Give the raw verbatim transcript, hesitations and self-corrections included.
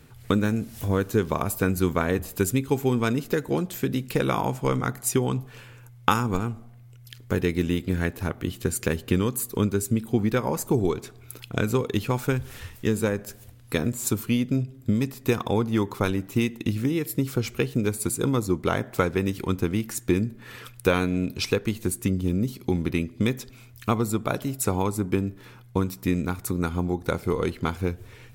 Und dann heute war es dann soweit. Das Mikrofon war nicht der Grund für die Kelleraufräumaktion, aber bei der Gelegenheit habe ich das gleich genutzt und das Mikro wieder rausgeholt. Also ich hoffe, ihr seid ganz zufrieden mit der Audioqualität. Ich will jetzt nicht versprechen, dass das immer so bleibt, weil wenn ich unterwegs bin, dann schleppe ich das Ding hier nicht unbedingt mit. Aber sobald ich zu Hause bin und den Nachtzug nach Hamburg da für euch mache,